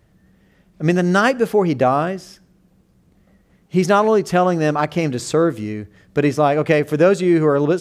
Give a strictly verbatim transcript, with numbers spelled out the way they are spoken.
I mean, the night before he dies, he's not only telling them, I came to serve you, but he's like, okay, for those of you who are a little bit